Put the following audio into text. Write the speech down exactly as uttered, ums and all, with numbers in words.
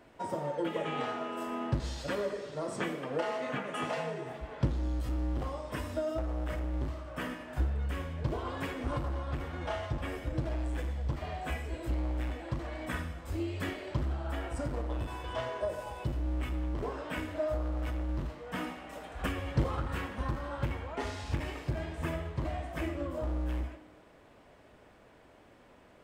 That's all everybody knows. Alright, now sing it. Alright?